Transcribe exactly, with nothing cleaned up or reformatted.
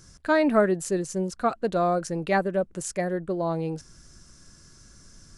Kind-hearted citizens caught the dogs and gathered up the scattered belongings.